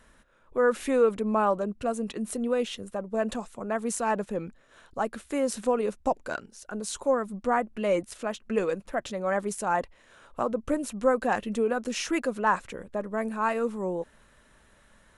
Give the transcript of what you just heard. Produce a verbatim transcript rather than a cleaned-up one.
were a few of the mild and pleasant insinuations that went off on every side of him, like a fierce volley of pop-guns, and a score of bright blades flashed blue and threatening on every side, while the prince broke out into another shriek of laughter that rang high over all.